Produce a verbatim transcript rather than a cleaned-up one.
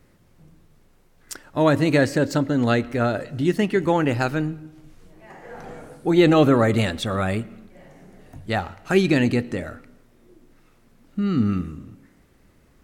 Oh, I think I said something like, uh, do you think you're going to heaven? Yes. Well, you know the right answer, right? Yes. Yeah. How are you going to get there? Hmm.